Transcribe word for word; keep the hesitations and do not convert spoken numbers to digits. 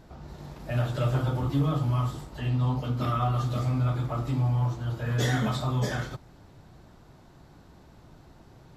En las instalaciones deportivas, más teniendo en cuenta la situación de la que partimos desde el año pasado.